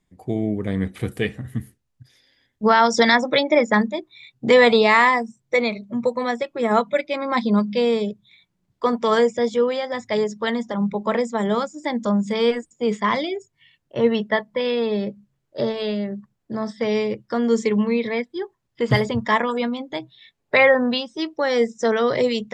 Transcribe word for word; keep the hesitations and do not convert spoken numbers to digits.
cubra y me proteja. Wow, suena súper interesante. Deberías tener un poco más de cuidado porque me imagino que con todas estas lluvias las calles pueden estar un poco resbalosas, entonces si sales, evítate, eh, no sé, conducir muy recio, si sales en carro obviamente, pero en bici pues solo evita